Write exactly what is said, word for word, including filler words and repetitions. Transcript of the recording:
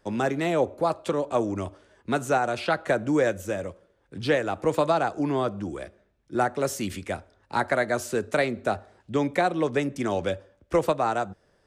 Marineo quattro a uno, Mazara Sciacca due a zero, Gela Pro Favara uno a due. La classifica: Acragas trenta, Don Carlo ventinove, Pro Favara